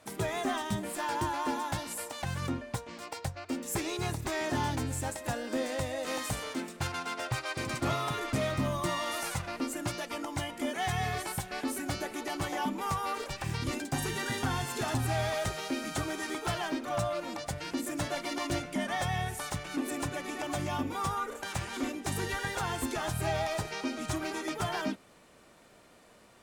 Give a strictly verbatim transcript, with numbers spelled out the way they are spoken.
Esperanzas, sin esperanzas tal vez, porque vos se nota que no me querés, se nota que ya no hay amor y entonces ya no hay más que hacer y yo me dedico al alcohol. Se nota que no me querés, se nota que ya no hay amor y entonces ya no hay más que hacer y yo me dedico al alcohol.